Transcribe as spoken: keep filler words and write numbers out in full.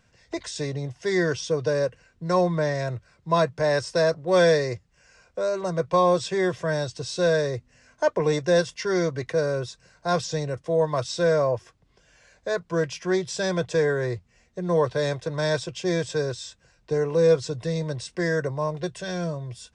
exceeding fierce, so that no man might pass that way. Uh, let me pause here, friends, to say, I believe that's true because I've seen it for myself. At Bridge Street Cemetery in Northampton, Massachusetts, there lives a demon spirit among the tombs.